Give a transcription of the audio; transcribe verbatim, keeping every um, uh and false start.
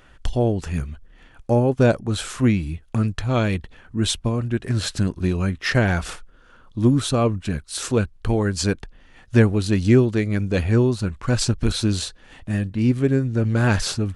appalled him. All that was free, untied, responded instantly like chaff. Loose objects fled towards it. There was a yielding in the hills and precipices, and even in the mass of